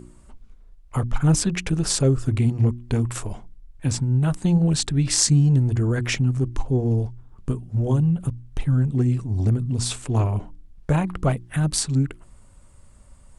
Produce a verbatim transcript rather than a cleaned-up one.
Our passage to the south again looked doubtful, as nothing was to be seen in the direction of the pole but one apparently limitless flow, backed by absolute